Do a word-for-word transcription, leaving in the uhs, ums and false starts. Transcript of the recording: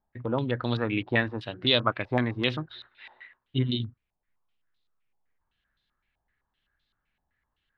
de Colombia, cómo se liquidan cesantías, vacaciones y eso. Y